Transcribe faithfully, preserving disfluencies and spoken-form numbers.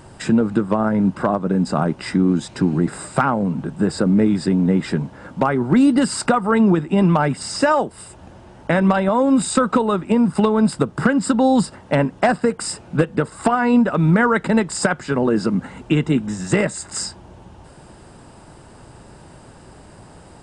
of divine providence, I choose to refound this amazing nation by rediscovering within myself and my own circle of influence the principles and ethics that defined American exceptionalism. It exists.